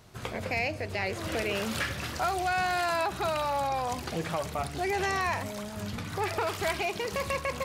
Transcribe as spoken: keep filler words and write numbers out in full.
Okay, so Daddy's putting. Oh, whoa! Look how fast. Look at that. Whoa, right?